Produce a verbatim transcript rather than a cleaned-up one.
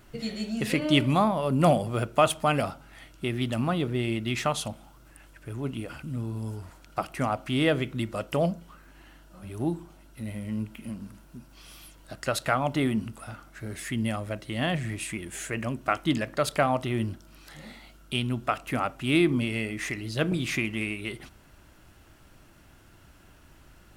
Effectivement, non, pas à ce point-là. Évidemment, il y avait des chansons, je peux vous dire. Nous partions à pied avec des bâtons, voyez-vous, une, une, la classe quarante et un, quoi. Je suis né en vingt et un, je suis, fais donc partie de la classe quarante et un. Et nous partions à pied, mais chez les amis, chez les...